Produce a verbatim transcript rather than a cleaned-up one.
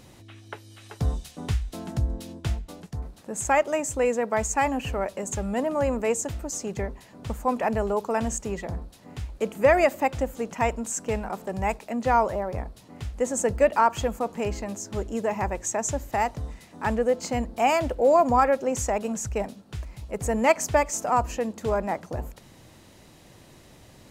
The side lace laser by Cynosure is a minimally invasive procedure performed under local anesthesia. It very effectively tightens skin of the neck and jowl area. This is a good option for patients who either have excessive fat under the chin and or moderately sagging skin. It's the next best option to a neck lift.